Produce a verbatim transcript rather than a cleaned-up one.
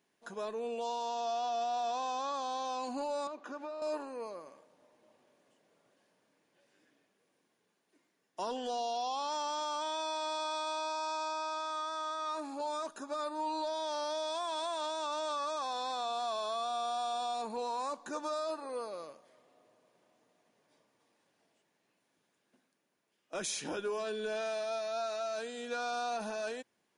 أكبر الله أكبر الله أكبر الله أكبر أشهد أن لا إله إلا